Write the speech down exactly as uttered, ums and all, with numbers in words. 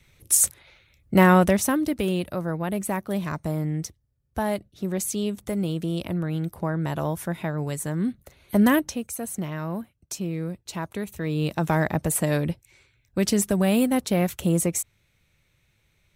Now, there's some debate over what exactly happened, but he received the Navy and Marine Corps Medal for heroism. And that takes us now to chapter three of our episode, which is the way that J F K's ex-